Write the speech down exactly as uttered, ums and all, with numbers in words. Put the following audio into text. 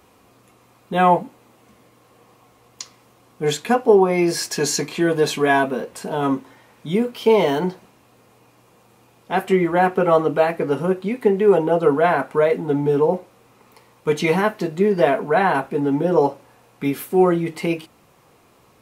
Now, there's a couple ways to secure this rabbet. Um, you can, after you wrap it on the back of the hook, you can do another wrap right in the middle, but you have to do that wrap in the middle before you take